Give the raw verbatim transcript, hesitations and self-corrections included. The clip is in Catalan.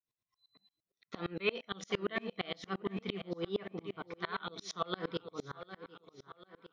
També el seu gran pes va contribuir a compactar el sòl agrícola.